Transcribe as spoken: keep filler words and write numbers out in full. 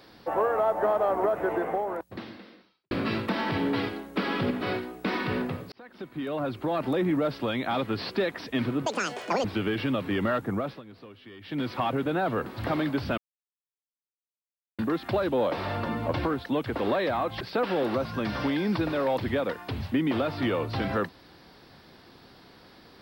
Bird, I've gone on record before. Sex appeal has brought lady wrestling out of the sticks into the division of the American Wrestling Association is hotter than ever. Coming December's Playboy. A first look at the layout, several wrestling queens in there all together. Mimi Lesios in her